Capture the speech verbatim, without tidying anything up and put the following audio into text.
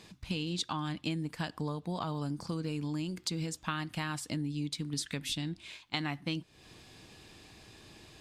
page on In the Cut Global. I will include a link to his podcast in the YouTube description. And I think